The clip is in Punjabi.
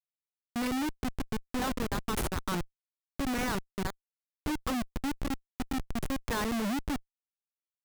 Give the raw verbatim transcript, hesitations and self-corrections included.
ਮੈਨੂੰ ਹੋਇਆ ਹੋਇਆ ਹਾਸਾ ਆਇਆ ਤੇ ਮੈਂ ਆਖਿਆ, ਤੂੰ ਅੰਗਰੇਜ਼ੀ ਨਾਲ ਨਹੀਂ